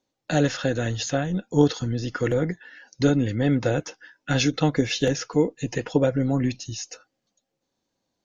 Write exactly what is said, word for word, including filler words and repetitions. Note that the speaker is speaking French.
Alfred Einstein, autre musicologue, donne les mêmes dates, ajoutant que Fiesco était probablement luthiste.